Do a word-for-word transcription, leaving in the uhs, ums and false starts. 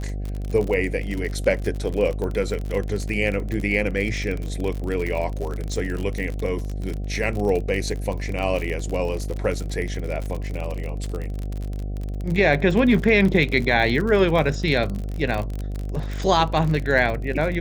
the way that you expect it to look, or does it, or does the do the animations look really awkward? And so you're looking at both the general basic functionality as well as the presentation of that functionality on screen. Yeah, because when you pancake a guy, you really want to see him, you know, flop on the ground. You know, you